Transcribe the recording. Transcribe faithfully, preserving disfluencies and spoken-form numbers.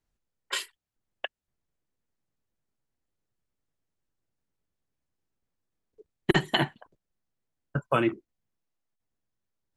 That's funny.